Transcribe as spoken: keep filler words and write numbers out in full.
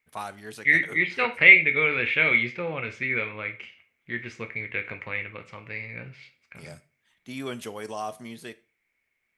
five years ago. You're, you're still paying to go to the show. You still want to see them. Like, you're just looking to complain about something, I guess. Yeah. Do you enjoy live music?